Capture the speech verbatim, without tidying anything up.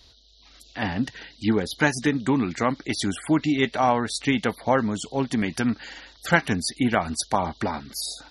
And U S President Donald Trump issues forty-eight hour Strait of Hormuz ultimatum, threatens Iran's power plants.